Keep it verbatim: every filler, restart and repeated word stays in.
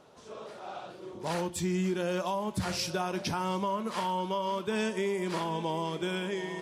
با تیر آتش در کمان آماده ایم آماده ایم